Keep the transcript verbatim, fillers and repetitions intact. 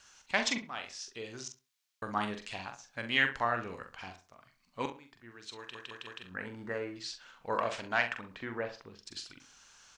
Catching mice is, reminded Cat, a mere parlour pastime, only to be resorted to in rainy days, or of a night when too restless to sleep.